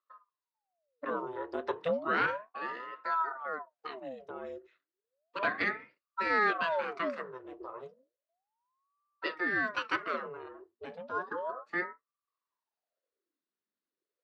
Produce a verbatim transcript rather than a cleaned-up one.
Rồi tôi tập trung quá. Tại vì tôi cái đầu óc đang là căng thẳng và mệt mỏi. Biết có cái cách nào mà để chúng tôi hứng